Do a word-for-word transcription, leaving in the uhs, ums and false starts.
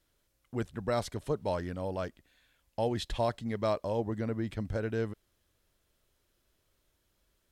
with Nebraska football, you know, like always talking about, oh, we're going to be competitive.